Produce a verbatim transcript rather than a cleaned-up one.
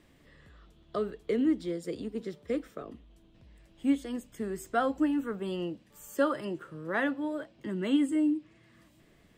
of images that you could just pick from. Huge thanks to Spell Queen for being so incredible and amazing.